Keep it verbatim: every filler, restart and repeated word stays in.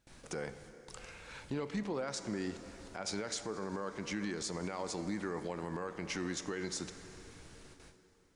day. You know, people ask me, as an expert on American Judaism and now as a leader of one of American Jewry's great institutions,